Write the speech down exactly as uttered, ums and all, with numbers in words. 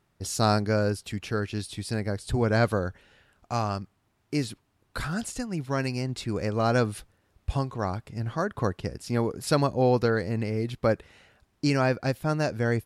sanghas, to churches, to synagogues, to whatever, um, is constantly running into a lot of punk rock and hardcore kids, you know, somewhat older in age, but, you know, I've, I've found that very